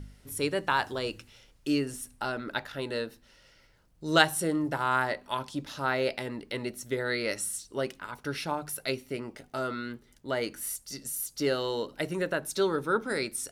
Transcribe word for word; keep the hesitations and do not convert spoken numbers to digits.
Say that that like is um, a kind of lesson that Occupy and and its various like aftershocks, I think um like st- still I think that that still reverberates